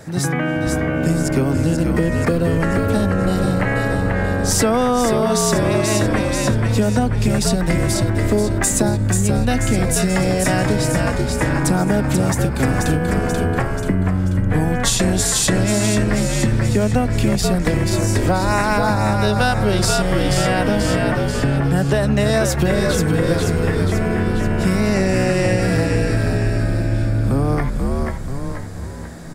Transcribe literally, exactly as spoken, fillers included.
This, this, things go a little bit better when you plan it. So, so, your location is focus on communicating. I just, time and place to come through. Won't you share me? Your location is vibe, the vibration. Nothing else but you. Yeah.